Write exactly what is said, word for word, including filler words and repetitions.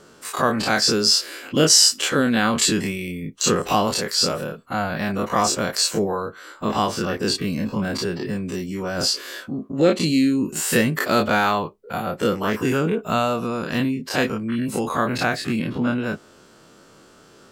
carbon taxes. Let's turn now to the sort of politics of it uh, and the prospects for a policy like this being implemented in the U S. What do you think about uh, the likelihood of uh, any type of meaningful carbon tax being implemented at